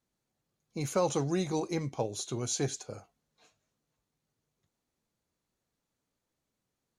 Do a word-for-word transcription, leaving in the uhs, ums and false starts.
He felt a regal impulse to assist her.